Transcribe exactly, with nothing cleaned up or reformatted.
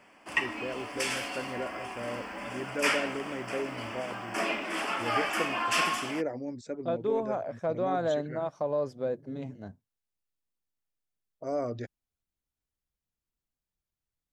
وتلاقوا وتلاقوا ناس تانية لأ، فبيبدأوا بقى اللي هم يتضايقوا من بعض، وبيحصل مشاكل كبيرة عموما بسبب الموضوع ده، خدوها خدوها المتنمرات على بشكل انها عام. خلاص بقت مهنة. اه دي